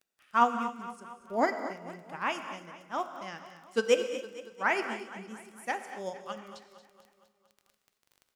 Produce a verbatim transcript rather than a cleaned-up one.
how you can support them and guide them and help them so they can thrive and be successful on your